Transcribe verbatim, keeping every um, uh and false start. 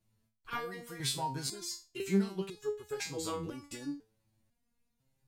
Hiring for your small business? If you're not looking for professionals on LinkedIn,